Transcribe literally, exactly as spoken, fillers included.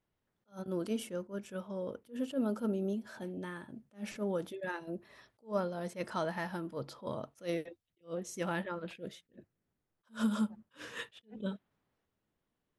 呃，努力学过之后，就是这门课明明很难，但是我居然过了，而且考得还很不错，所以我喜欢上了数学。是的。